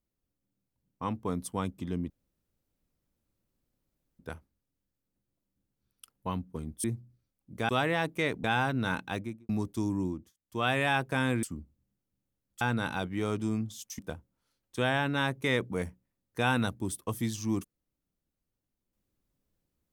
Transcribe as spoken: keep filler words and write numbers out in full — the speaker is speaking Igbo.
one point one kilometer, one point two. Tụgharịa aka ekpe gaa na Agege Motor Road, tụgharịa aka nri gaa na Abiodun Street, tụgharịa n'aka ekpe gaa na Post Office Road.